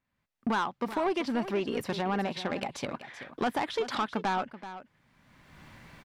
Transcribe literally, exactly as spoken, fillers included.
Well, before well, we get to the three Ds, which I want to make sure we get to, let's actually let's talk, actually about, talk about